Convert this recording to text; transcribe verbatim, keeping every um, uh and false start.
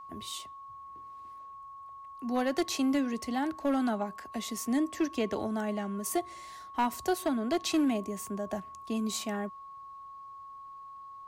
demiş. Bu arada Çin'de üretilen CoronaVac aşısının Türkiye'de onaylanması hafta sonunda Çin medyasında da geniş yer